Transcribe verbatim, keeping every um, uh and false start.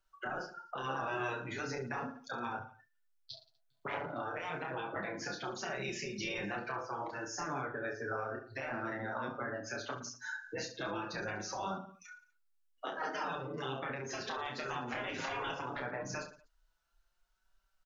Thus, uh, using them, uh, uh, real-time operating systems, uh, E C G, ultrasound, similar devices are there in operating systems, wristwatches, and so on. Another operating system, which is a very famous operating system,